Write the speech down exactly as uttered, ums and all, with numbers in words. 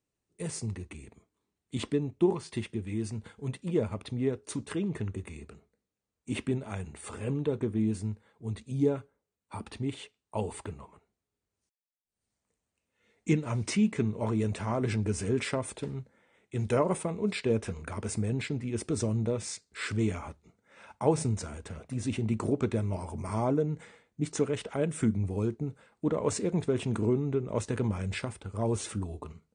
Essen gegeben. Ich bin durstig gewesen, und ihr habt mir zu trinken gegeben. Ich bin ein Fremder gewesen, und ihr habt mich aufgenommen. In antiken orientalischen Gesellschaften, in Dörfern und Städten gab es Menschen, die es besonders schwer hatten. Außenseiter, die sich in die Gruppe der Normalen nicht so recht einfügen wollten oder aus irgendwelchen Gründen aus der Gemeinschaft rausflogen.